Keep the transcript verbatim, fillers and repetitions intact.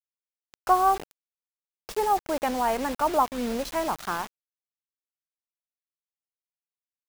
ก็ที่เราคุยกันไว้มันก็บล็อกนี้ไม่ใช่หรอคะ